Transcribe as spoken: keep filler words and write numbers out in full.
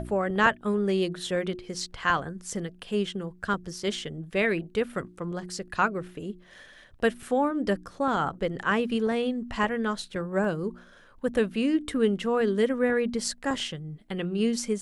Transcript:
for not only exerted his talents in occasional composition very different from lexicography, but formed a club in Ivy Lane, Paternoster Row, with a view to enjoy literary discussion and amuse his